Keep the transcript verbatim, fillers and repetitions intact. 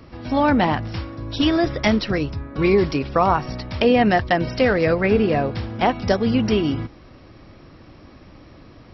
floor mats, keyless entry, rear defrost, A M F M stereo radio, F W D,